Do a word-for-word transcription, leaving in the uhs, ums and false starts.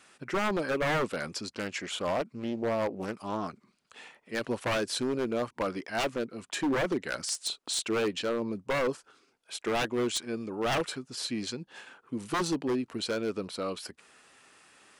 The drama at all events, as Densher saw it, meanwhile went on, amplified soon enough by the advent of two other guests, stray gentlemen both, stragglers in the rout of the season, who visibly presented themselves to